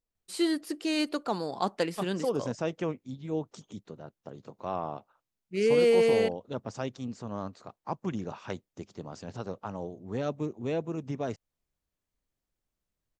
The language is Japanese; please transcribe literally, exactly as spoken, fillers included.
手術系とかもあったりするんですか？そうですね。最近医療機器とだったりとか、えー、それこそ、やっぱ最近、その、なんですか、アプリが入ってきてますよね。例えば、あの、ウェアブル、ウェアブルデバイス。